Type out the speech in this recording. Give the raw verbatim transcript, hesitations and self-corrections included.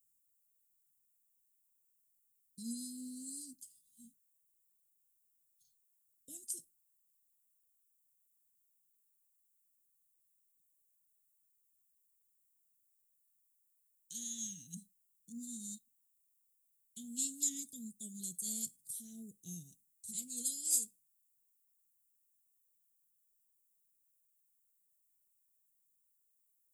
Mm, inter-อ่าอืมเอาง่ายๆตรงๆเลยเจ๊เข้าออกแค่นี้เลย